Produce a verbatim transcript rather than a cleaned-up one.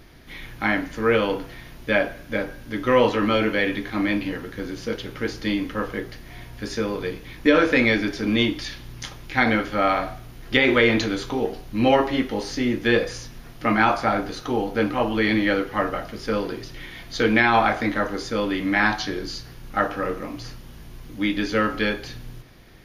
I am thrilled that, that the girls are motivated to come in here because it's such a pristine, perfect facility. The other thing is it's a neat kind of uh, gateway into the school. More people see this from outside of the school than probably any other part of our facilities. So now I think our facility matches our programs. We deserved it.